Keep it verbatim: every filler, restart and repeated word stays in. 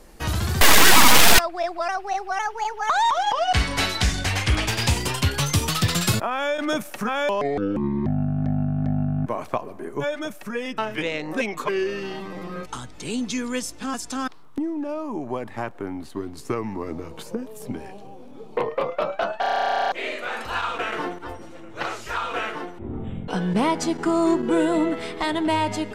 I'm afraid Bartholomew. I'm afraid Van Lincoln. A dangerous pastime. You know what happens when someone upsets me. Even louder, the shouter. A magical broom and a magical